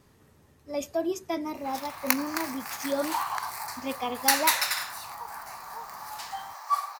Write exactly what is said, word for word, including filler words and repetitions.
La historia está narrada con una dicción recargada